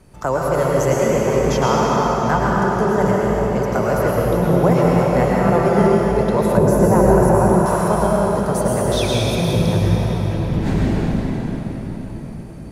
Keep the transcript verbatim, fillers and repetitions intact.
قوافل الغذائية تحت شعار نعم ضد الغلاء. القوافل بتضم واحد من مئة عربية بتوفر السلع بأسعار مخفضة بتصل ل عشرين بالمئة.